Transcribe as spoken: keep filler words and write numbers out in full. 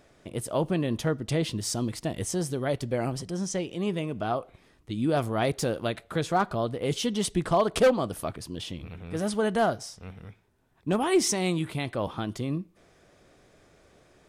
It's open to interpretation to some extent. It says the right to bear arms. It doesn't say anything about that you have right to, like Chris Rock called it, it should just be called a kill motherfuckers machine, because mm-hmm. that's what it does. Mm-hmm. Nobody's saying you can't go hunting.